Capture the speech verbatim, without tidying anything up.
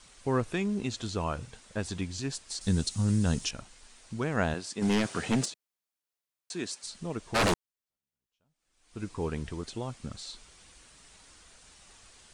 For a thing is desired as it exists in its own nature, whereas in the apprehensive it exists not according to its nature, but according to its likeness.